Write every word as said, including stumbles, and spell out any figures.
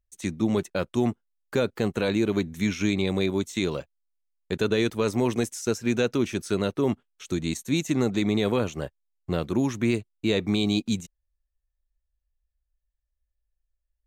думать о том, как контролировать движение моего тела. Это дает возможность сосредоточиться на том, что действительно для меня важно, на дружбе и обмене идей.